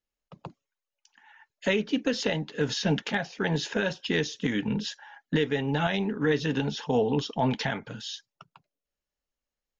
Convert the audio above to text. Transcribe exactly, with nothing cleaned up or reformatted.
Eighty percent of Saint Catherine's first-year students live in nine residence halls on campus.